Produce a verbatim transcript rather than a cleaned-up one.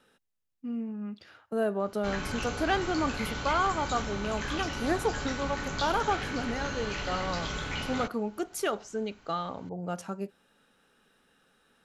음. 네 맞아요. 진짜 트렌드만 계속 따라가다 보면 그냥 계속 그렇게 따라가기만 해야 되니까 정말 그건 끝이 없으니까 뭔가 자기